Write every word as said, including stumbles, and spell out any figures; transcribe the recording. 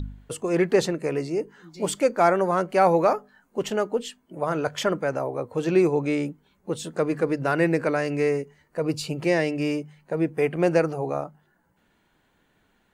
उसको इरिटेशन कह लीजिए, उसके कारण वहाँ क्या होगा, कुछ ना कुछ वहाँ लक्षण पैदा होगा, खुजली होगी, कुछ कभी कभी दाने निकल आएंगे, कभी छींकें आएंगी, कभी पेट में दर्द होगा।